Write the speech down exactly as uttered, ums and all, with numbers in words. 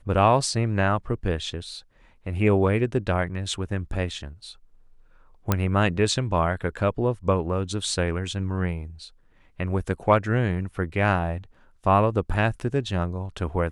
But all seemed now propitious, and he awaited the darkness with impatience, when he might disembark a couple of boatloads of sailors and marines, and with the quadroon for guide follow the path through the jungle to where